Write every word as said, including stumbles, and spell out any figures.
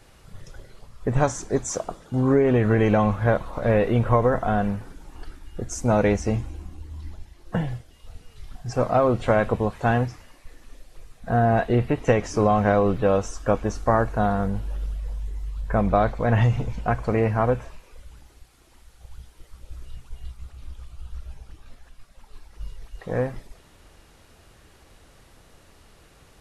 It has it's really really long uh, ink cover, and it's not easy. So I will try a couple of times. Uh, if it takes too long, I will just cut this part and come back when I actually have it. Okay.